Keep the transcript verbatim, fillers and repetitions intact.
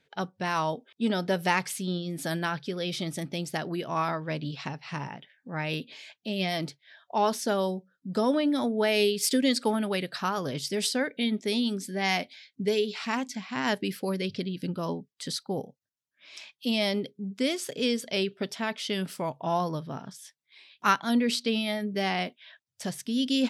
about, you know, the vaccines, inoculations, and things that we already have had, right? And also going away, students going away to college, there's certain things that they had to have before they could even go to school. And this is a protection for all of us. I understand that Tuskegee